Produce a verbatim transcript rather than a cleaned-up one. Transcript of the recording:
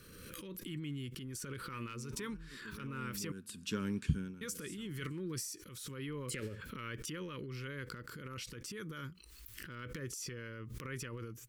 от имени Кенисары Хана, а затем она всем место и вернулась в свое тело, тело уже как Раштатеда, опять пройдя вот этот